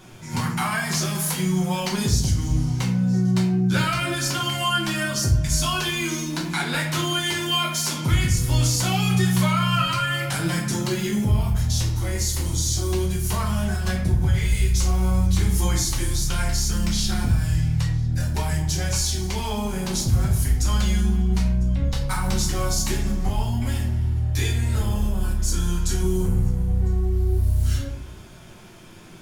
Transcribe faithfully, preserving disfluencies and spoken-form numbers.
My eyes off you, always true. Darling, it's no one else, it's only you. I like the way you walk, so graceful, so divine. I like the way you walk, so graceful, so divine. I like the way you talk, your voice feels like sunshine. That white dress you wore, it was perfect on you. I was lost in the moment, didn't know what to do.